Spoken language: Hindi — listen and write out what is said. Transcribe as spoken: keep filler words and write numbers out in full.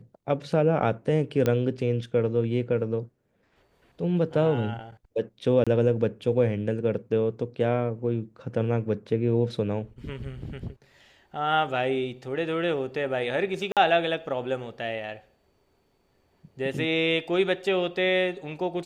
अब साला आते हैं कि रंग चेंज कर दो, ये कर दो। तुम बताओ भाई, हाँ। बच्चों अलग अलग बच्चों को हैंडल करते हो तो क्या कोई खतरनाक बच्चे की वो सुनाओ। हाँ भाई, थोड़े थोड़े होते हैं भाई, हर किसी का अलग अलग प्रॉब्लम होता है यार। जैसे कोई बच्चे होते हैं उनको कुछ